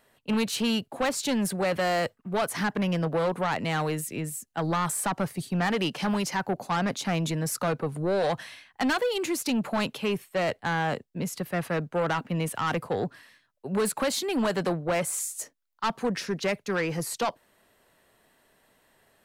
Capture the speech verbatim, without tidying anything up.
in which he questions whether what's happening in the world right now is, is a last supper for humanity. Can we tackle climate change in the scope of war? Another interesting point, Keith, that uh, Mister Pfeffer brought up in this article was questioning whether the West's upward trajectory has stopped